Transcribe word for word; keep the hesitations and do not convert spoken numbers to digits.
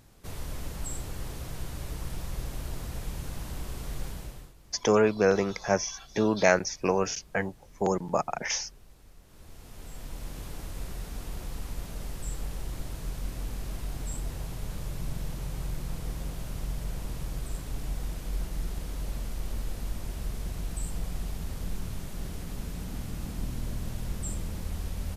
Story building has two dance floors and four bars.